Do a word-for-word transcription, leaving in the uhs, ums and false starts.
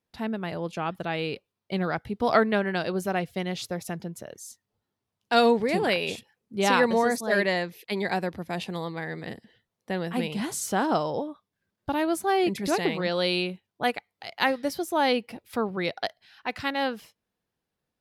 time in my old job that I interrupt people, or no, no, no. It was that I finished their sentences. Oh, really? Yeah. So you're more assertive like, in your other professional environment than with me. I guess so. But I was like, do I really like, I, I this was like for real. I kind of,